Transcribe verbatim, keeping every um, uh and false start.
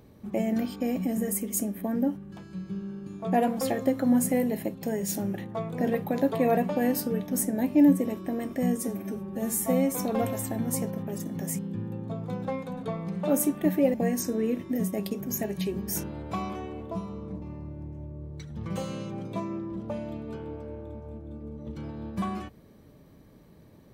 P N G, es decir, sin fondo, para mostrarte cómo hacer el efecto de sombra. Te recuerdo que ahora puedes subir tus imágenes directamente desde tu P C, solo arrastrando hacia tu presentación. O si prefieres, puedes subir desde aquí tus archivos.